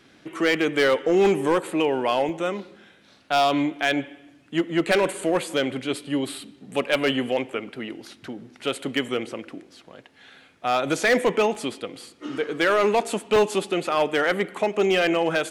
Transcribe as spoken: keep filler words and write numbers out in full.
created their own workflow around them, um, and you, you cannot force them to just use whatever you want them to use, to, just to give them some tools, right? Uh, the same for build systems. There, there are lots of build systems out there. Every company I know has